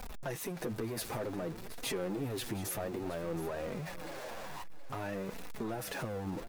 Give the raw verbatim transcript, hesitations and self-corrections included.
I think the biggest part of my journey has been finding my own way. I left home